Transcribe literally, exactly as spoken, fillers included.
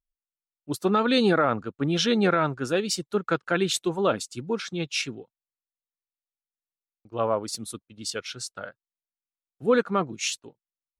Установление ранга, понижение ранга зависит только от количества власти и больше ни от чего. Глава восемьсот пятьдесят шесть. Воля к могуществу.